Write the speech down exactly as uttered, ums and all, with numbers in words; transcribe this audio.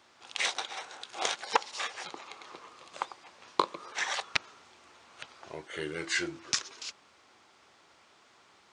Okay, that should